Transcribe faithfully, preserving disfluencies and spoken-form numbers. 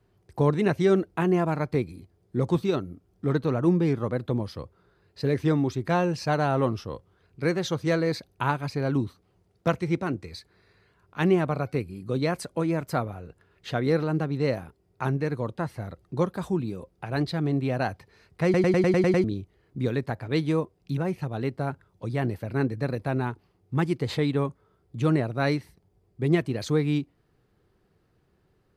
Coordinación, Ane Abarrategui. Locución, Loreto Larumbe y Roberto Mosso. Selección musical, Sara Alonso. Redes sociales, Hágase la Luz. Participantes, Ane Abarrategui, Goyatz Oyarzábal, Xavier Landavidea, Ander Gortázar, Gorka Julio, Arantxa Mendiarat, Kai Violeta Cabello, Ibai Zabaleta, Ollane Fernández de Retana, Maggi Teixeiro, Jone Ardaiz, Beñat Irasuegui,